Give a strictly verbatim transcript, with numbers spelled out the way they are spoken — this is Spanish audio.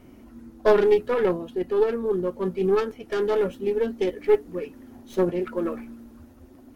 Ornitólogos de todo el mundo continúan citando los libros de Ridgway sobre el color.